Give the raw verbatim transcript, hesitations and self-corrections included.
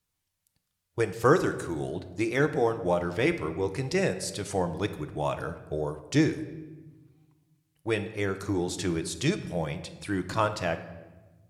When further cooled, the airborne water vapor will condense to form liquid water, or dew. When air cools to its dew point through contact